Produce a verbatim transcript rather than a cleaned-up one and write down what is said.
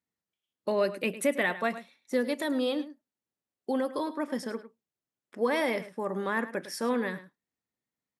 o et etcétera, pues, sino que también uno como profesor puede formar personas,